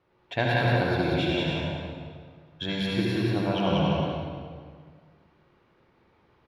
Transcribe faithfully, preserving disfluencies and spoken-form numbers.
Często okazuje się, że jest zbyt zrównoważony.